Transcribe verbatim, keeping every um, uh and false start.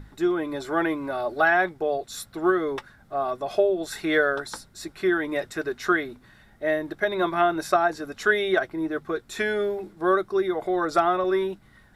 doing is running uh, lag bolts through uh, the holes here, securing it to the tree. And depending upon the size of the tree, I can either put two vertically or horizontally